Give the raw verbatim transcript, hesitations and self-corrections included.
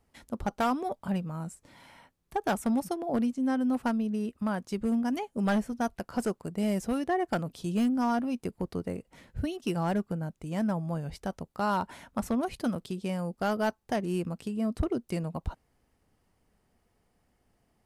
のパターンもあります。ただそもそもオリジナルのファミリー、まあ自分がね、生まれ育った家族で、そういう誰かの機嫌が悪いということで、雰囲気が悪くなって嫌な思いをしたとか、まあその人の機嫌を伺ったり、まあ機嫌を取るっていうのがパ